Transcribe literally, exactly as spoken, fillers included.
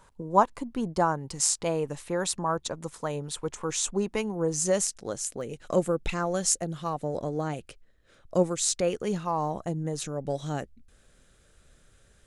What could be done to stay the fierce march of the flames which were sweeping resistlessly over palace and hovel alike, over stately hall and miserable hut?